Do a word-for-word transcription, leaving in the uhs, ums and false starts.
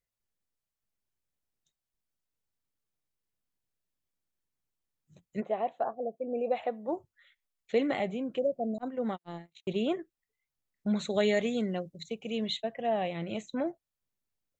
انت عارفه احلى فيلم ليه بحبه؟ فيلم قديم كده كان عامله مع شيرين، هما صغيرين لو تفتكري، مش فاكره يعني اسمه.